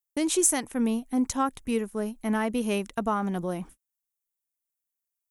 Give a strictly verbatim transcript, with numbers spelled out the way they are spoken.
Then she sent for me and talked beautifully, and I behaved abominably.